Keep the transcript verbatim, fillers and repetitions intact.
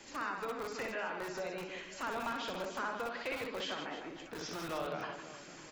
فردا حسین رمضانی. سلام من شما سردار، خیلی خوش آمدید. بسم الله.